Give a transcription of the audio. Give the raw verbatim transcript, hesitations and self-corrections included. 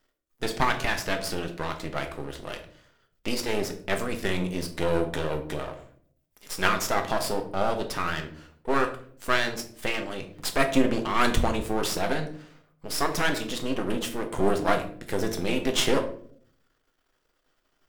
This podcast episode is brought to you by Coors Light. These days, everything is go, go, go. It's nonstop hustle all the time. Work, friends, family, expect you to be on twenty-four seven. Well, sometimes you just need to reach for a Coors Light because it's made to chill.